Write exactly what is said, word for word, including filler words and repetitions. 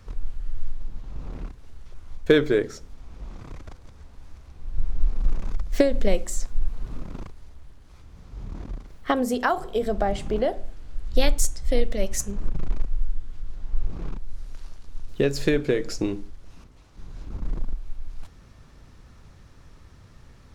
Filplex. Filplex. Haben Sie auch Ihre Beispiele? Jetzt Filplexen. Jetzt Filplexen.